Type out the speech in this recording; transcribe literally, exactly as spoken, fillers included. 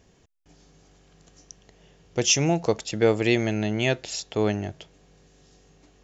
почему как тебя временно нет стонет